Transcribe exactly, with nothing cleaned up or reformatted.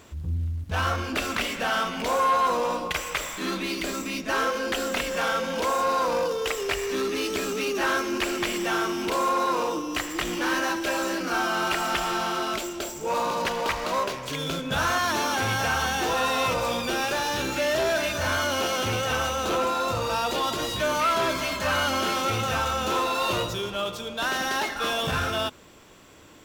Dum dooby dum whoa, dooby dooby dum dooby dum whoa, dooby dooby dum dooby dum whoa. Tonight I fell in love. Whoa, tonight, tonight I fell in love. I want the stars to come to know tonight I fell in love.